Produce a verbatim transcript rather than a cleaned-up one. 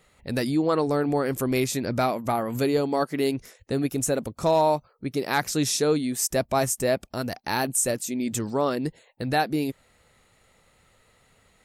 and that you want to learn more information about viral video marketing, then we can set up a call. We can actually show you step by step on the ad sets you need to run, and that being